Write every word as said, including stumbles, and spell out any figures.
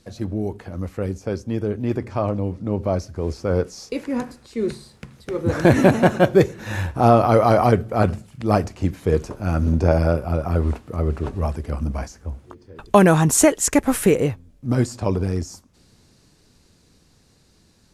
Actually walk, I'm afraid, so it's neither, neither car nor, nor bicycle, so it's... If you had to choose two of them. uh, I, I, I'd, I'd like to keep fit, and uh, I, I, would, I would rather go on the bicycle. Og når han selv skal på ferie. Most holidays